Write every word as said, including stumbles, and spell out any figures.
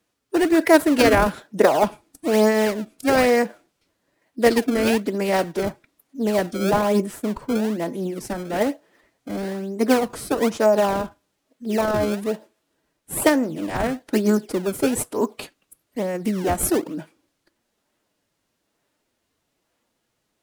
Och det brukar fungera bra. Jag är väldigt nöjd med, med live-funktionen i Newsender. Det går också att köra live-sändningar på YouTube och Facebook via Zoom.